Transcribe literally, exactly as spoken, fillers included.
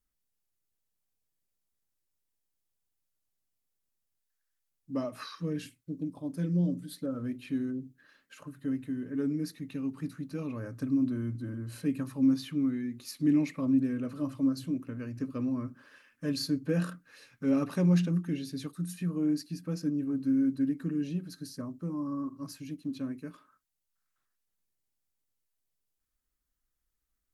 Bah, pff, ouais, je te comprends tellement. En plus, là, avec, euh, je trouve qu'avec euh, Elon Musk qui a repris Twitter, genre, il y a tellement de, de fake informations euh, qui se mélangent parmi les- la vraie information. Donc, la vérité, vraiment, euh, elle se perd. Euh, après, moi, je t'avoue que j'essaie surtout de suivre euh, ce qui se passe au niveau de, de l'écologie, parce que c'est un peu un, un sujet qui me tient à cœur.